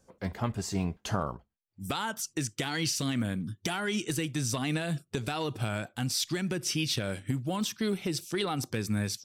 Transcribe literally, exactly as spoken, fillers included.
encompassing term. That is Gary Simon. Gary is a designer, developer, and Scrimba teacher who once grew his freelance business